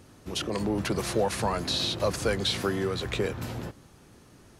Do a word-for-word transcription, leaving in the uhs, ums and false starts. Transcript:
What's going to move to the forefront of things for you as a kid?